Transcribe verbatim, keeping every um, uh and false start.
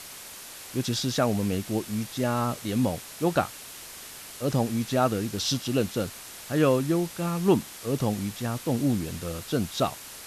尤其是像我们美国瑜伽联盟 Yoga 儿童瑜伽的一个师资认证，还有 Yoga Room 儿童瑜伽动物园的证照。